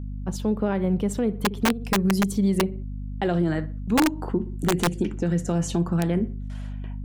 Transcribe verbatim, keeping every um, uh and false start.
corallienne, quelles sont les techniques que vous utilisez ? Alors, il y en a beaucoup de techniques de restauration corallienne.